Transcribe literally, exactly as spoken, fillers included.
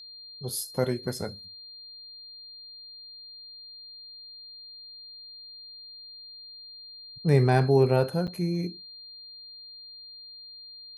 उस तरीके से। नहीं, मैं बोल रहा था कि